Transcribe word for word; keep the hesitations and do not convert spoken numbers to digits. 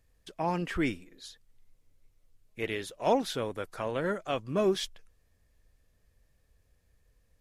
on trees. It is also the color of most